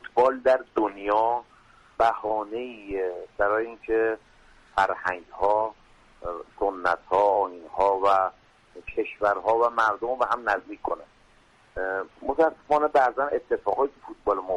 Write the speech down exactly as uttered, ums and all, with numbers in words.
فوتبال در دنیا بهانه‌ای برای اینکه فرهنگ‌ها، سنت‌ها، آیین‌ها و کشورها و مردم به هم نزدیک کنه. متأسفانه بعضا اتفاقای فوتبال